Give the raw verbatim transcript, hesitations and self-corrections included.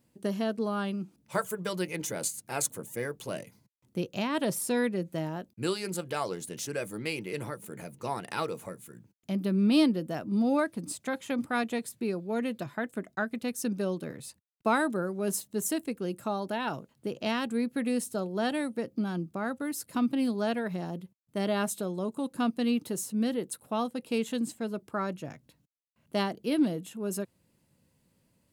The headline, Hartford Building Interests Ask for Fair Play. The ad asserted that millions of dollars that should have remained in Hartford have gone out of Hartford, and demanded that more construction projects be awarded to Hartford architects and builders. Barber was specifically called out. The ad reproduced a letter written on Barber's company letterhead that asked a local company to submit its qualifications for the project. That image was a